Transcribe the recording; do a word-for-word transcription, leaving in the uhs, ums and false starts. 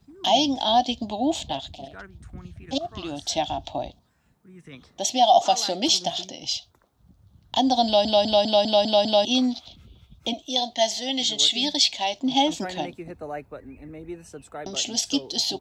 eigenartigen Beruf nachgehen. Bibliotherapeut. Das wäre auch was für mich, dachte ich. Anderen Leuten, Leuten, Leuten, Leuten, Leuten, Leuten, Leuten, ihnen in ihren persönlichen Schwierigkeiten helfen können. Am Schluss gibt es so